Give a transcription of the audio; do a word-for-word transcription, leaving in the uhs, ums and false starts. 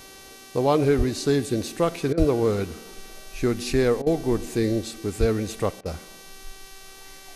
The one who receives instruction in the word should share all good things with their instructor.